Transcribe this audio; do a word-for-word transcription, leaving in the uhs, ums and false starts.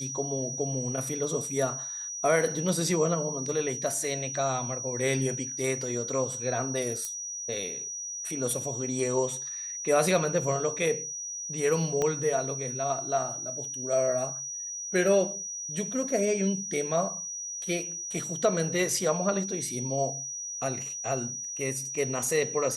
así como, como una filosofía. A ver, yo no sé si vos en algún momento le leíste a Séneca, a Marco Aurelio, Epicteto y otros grandes eh, filósofos griegos, que básicamente fueron los que dieron molde a lo que es la, la, la postura, ¿verdad? Pero yo creo que ahí hay un tema que, que justamente, si vamos al estoicismo, al, al, que, es, que nace, por así